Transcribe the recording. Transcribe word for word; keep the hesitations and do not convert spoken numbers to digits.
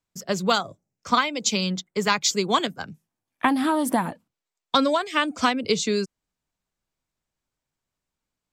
as well. Climate change is actually one of them. And how is that? On the one hand, climate issues